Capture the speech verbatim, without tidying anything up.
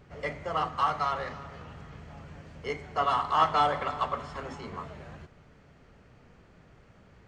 එක්තරා ආකාරයක් එක්තරා ආකාරයකට අපට සැනසීමක්